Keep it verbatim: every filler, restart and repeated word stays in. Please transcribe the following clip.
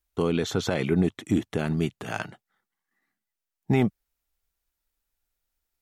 toillessa säilynyt yhtään mitään. Niin